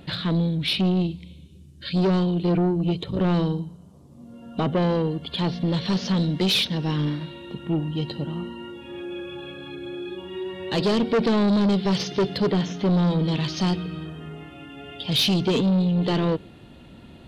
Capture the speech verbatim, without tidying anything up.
خموشی خیال روی تو را، مباد که از نفسم بشنوند بوی تو را. اگر به دامن وصل تو دست ما نرسد، کشیده ایم در